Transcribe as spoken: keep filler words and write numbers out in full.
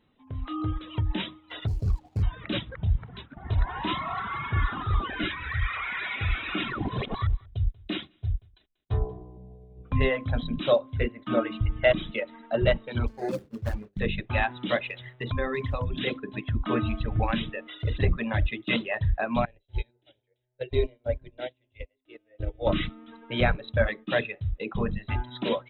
Here comes some top physics knowledge to test you. A lesson on forces and the push of gas pressure. This very cold liquid which will cause you to wonder. It's liquid nitrogen, yeah, at minus two hundred. Ballooning liquid nitrogen is given a wash. The atmospheric pressure, it causes it to squash.